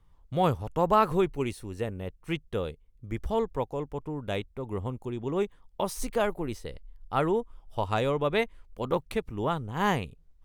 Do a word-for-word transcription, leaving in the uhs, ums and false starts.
মই হতবাক হৈ পৰিছো যে নেতৃত্বই বিফল প্ৰকল্পটোৰ দায়িত্ব গ্ৰহণ কৰিবলৈ অস্বীকাৰ কৰিছে আৰু সহায়ৰ বাবে পদক্ষেপ লোৱা নাই।